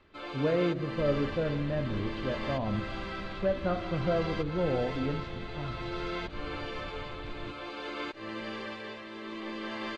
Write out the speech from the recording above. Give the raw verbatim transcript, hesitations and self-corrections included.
The wave of her returning memory swept on, swept up to her with a roar the instant past.